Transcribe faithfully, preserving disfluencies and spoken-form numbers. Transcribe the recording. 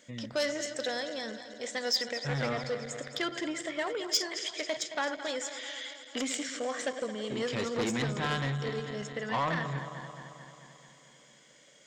Hum. Que coisa estranha esse negócio de pegar, pegar turista. Porque o turista realmente, né, fica cativado com isso. Ele se força a comer ele mesmo. Quer experimentar, né? Ele quer experimentar. Oh,